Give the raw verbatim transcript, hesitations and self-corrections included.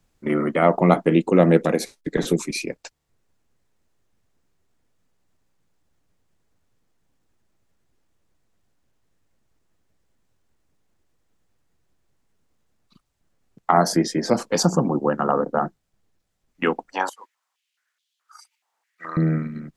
Digo, ya con las películas me parece que es suficiente. Ah, sí, sí, esa, esa fue muy buena, la verdad. Yo pienso. mm,